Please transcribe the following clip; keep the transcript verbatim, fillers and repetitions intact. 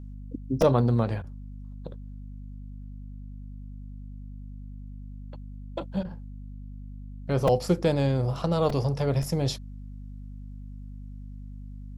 진짜 맞는 말이야. 그래서 없을 때는 하나라도 선택을 했으면 싶